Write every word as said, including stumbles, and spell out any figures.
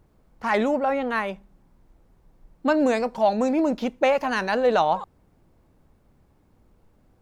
ถ่ายรูปแล้วยังไงมันเหมือนกับของมึงที่มึงคิดเป๊ะขนาดนั้นเลยเหรอ